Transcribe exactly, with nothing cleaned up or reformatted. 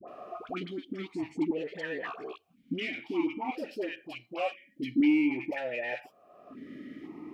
it just makes it to get a carry athlete. Yeah, so the process of from prep to being a carry athlete.